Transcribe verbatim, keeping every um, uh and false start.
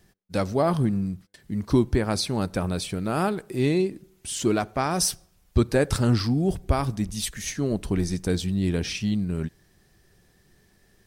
d'avoir une, une coopération internationale et cela passe peut-être un jour par des discussions entre les États-Unis et la Chine.